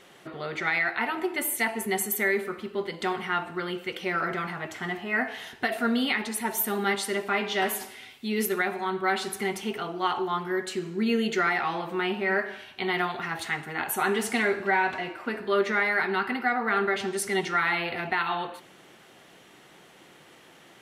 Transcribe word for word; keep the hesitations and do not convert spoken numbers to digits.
blow dryer. I don't think this step is necessary for people that don't have really thick hair or don't have a ton of hair, but for me, I just have so much that if I just use the Revlon brush, it's gonna take a lot longer to really dry all of my hair, and I don't have time for that. So I'm just gonna grab a quick blow dryer. I'm not gonna grab a round brush, I'm just gonna dry about